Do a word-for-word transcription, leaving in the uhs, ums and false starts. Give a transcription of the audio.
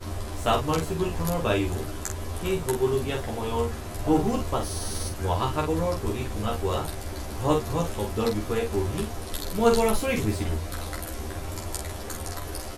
ছাবমাৰ্চিবলখনৰ বায়ু শেষ হ'বলগীয়া সময়ৰ বহুত পাছত মহাসাগৰৰ তলিত শুনা পোৱা ঘট ঘট শব্দৰ বিষয়ে পঢ়ি মই বৰ আচৰিত হৈছিলোঁ।